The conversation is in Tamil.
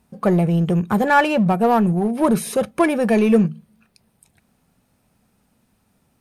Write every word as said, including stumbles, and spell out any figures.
கொள்ள வேண்டும். அதனாலேயே பகவான் ஒவ்வொரு சொற்பொழிவுகளிலும்